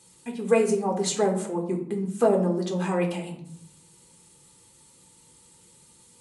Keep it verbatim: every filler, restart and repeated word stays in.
Are you raising all this row for, you infernal little hurricane?